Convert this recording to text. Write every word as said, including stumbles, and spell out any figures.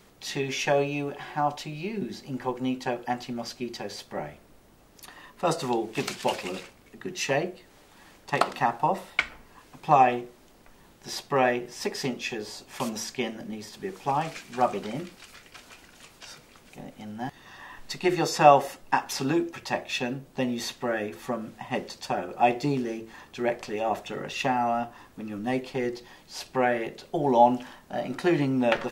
to show you how to use Incognito anti-mosquito spray. First of all, give the bottle a good shake, take the cap off, apply the spray six inches from the skin that needs to be applied, rub it in, get it in there. To give yourself absolute protection, then you spray from head to toe. Ideally, directly after a shower, when you're naked, spray it all on, uh, including the, the